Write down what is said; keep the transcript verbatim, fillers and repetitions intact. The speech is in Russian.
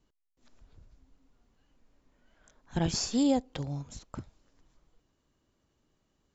россия томск